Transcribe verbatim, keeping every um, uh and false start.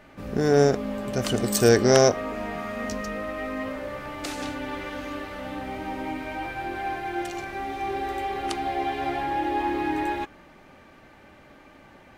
Uh, definitely take that.